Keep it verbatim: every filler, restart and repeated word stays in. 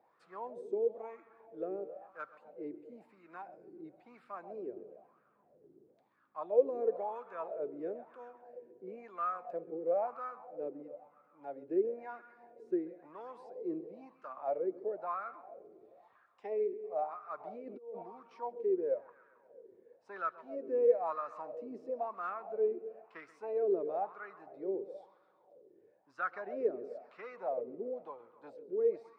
sobre la Epifanía. A lo largo del evento y la temporada navideña se nos invita a recordar que ha habido mucho que ver. Se le pide a la Santísima Madre que sea la Madre de Dios. Zacarías queda mudo después